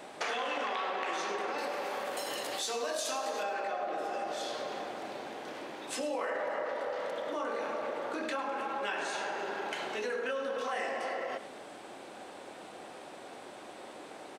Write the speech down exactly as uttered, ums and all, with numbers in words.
Going on is incredible. So let's talk about a couple of things. Ford, motor company, good company, nice. They're going to build a plant.